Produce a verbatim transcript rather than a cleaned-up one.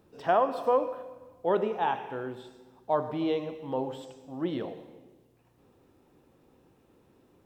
townsfolk or the actors are being most real?